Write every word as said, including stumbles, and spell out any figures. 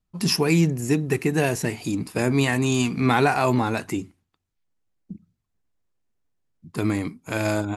حط شوية زبدة كده سايحين، فاهم؟ يعني معلقة أو معلقتين. تمام.